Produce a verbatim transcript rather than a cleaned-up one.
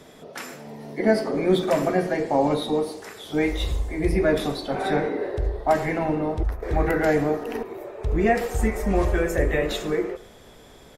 It has used components like power source, switch, P V C pipes of structure, Arduino Uno, motor driver. We have six motors attached to it.